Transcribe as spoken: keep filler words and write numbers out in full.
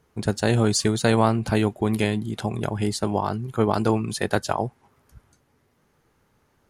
同侄仔去小西灣體育館嘅兒童遊戲室玩，佢玩到唔捨得走